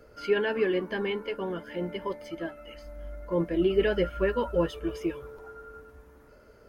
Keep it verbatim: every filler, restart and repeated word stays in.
Reacciona violentamente con agentes oxidantes, con peligro de fuego o explosión.